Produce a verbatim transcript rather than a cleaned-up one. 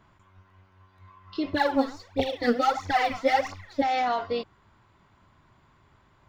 Cooper was named the Northside Jets Player of the